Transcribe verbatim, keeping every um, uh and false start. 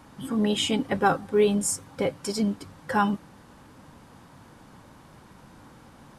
information about brains that didn't come